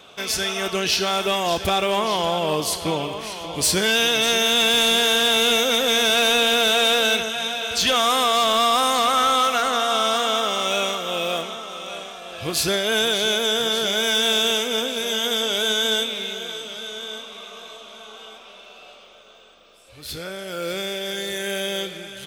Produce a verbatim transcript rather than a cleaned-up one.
سید الشهدا پرواز کن حسین جانم حسین حسین